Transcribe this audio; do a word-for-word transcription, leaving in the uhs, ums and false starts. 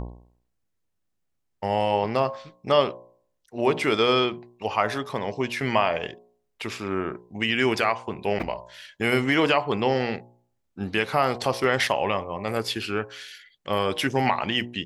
哦，那那我觉得我还是可能会去买，就是 V 六加混动吧，因为 V 六加混动，你别看它虽然少两个，但它其实，呃，据说马力比